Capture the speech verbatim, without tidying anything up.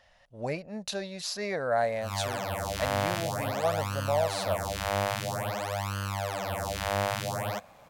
Wait until you see her, I answered, and you will be one of them also.